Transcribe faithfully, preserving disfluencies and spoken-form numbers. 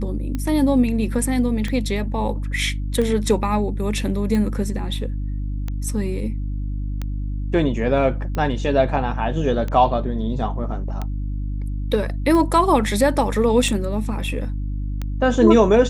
多名，三千多名理科三千多名可以直接报就是九八五，比如成都电子科技大学。所以就你觉得，那你现在看来还是觉得高考对你影响会很大？对，因为高考直接导致了我选择了法学。但是你有没有